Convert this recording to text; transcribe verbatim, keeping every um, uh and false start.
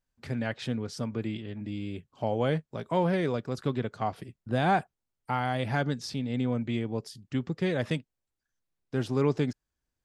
connection with somebody in the hallway, like, oh, hey, like, let's go get a coffee. That I haven't seen anyone be able to duplicate. I think there's little things